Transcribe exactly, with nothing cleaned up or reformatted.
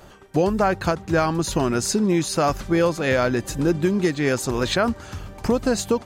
Bondi katliamı sonrası New South Wales eyaletinde dün gece yasalaşan protesto